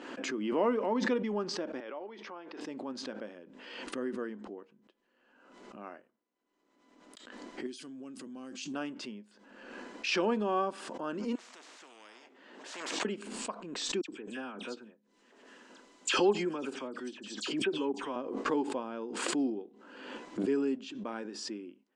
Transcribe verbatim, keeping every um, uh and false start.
true. You've always, always got to be one step ahead, always trying to think one step ahead. Very, very important. All right. Here's from one from March nineteenth. Showing off on Instasoy seems pretty fucking stupid now, doesn't it? Told you motherfuckers to just keep it low pro profile, fool. Village by the sea.